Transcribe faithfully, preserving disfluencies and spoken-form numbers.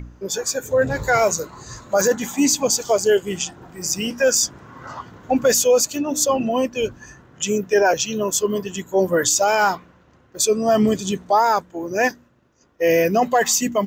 a não ser que você for na casa. Mas é difícil você fazer visitas com pessoas que não são muito de interagir, não são muito de conversar, a pessoa não é muito de papo, né? É, não participa